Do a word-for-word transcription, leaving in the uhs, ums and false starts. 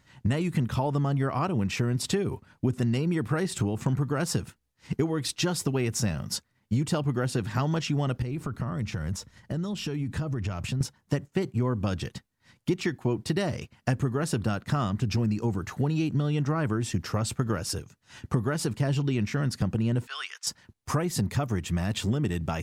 Now you can call them on your auto insurance too with the Name Your Price tool from Progressive. It works just the way it sounds. You tell Progressive how much you want to pay for car insurance, and they'll show you coverage options that fit your budget. Get your quote today at Progressive dot com to join the over twenty-eight million drivers who trust Progressive. Progressive Casualty Insurance Company and Affiliates. Price and coverage match limited by